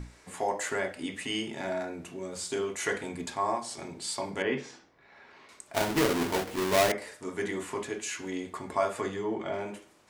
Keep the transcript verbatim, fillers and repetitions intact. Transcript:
four track E P, and we're still tracking guitars and some bass. And yeah, we hope you like the video footage we compile for you, and